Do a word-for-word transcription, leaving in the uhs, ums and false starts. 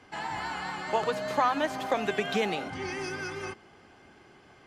What was promised from the beginning